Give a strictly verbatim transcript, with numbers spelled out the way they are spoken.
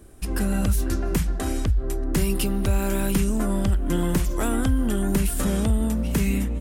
Thinking about how you wanna run away from here.